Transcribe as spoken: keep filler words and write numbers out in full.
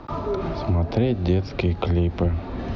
смотреть детские клипы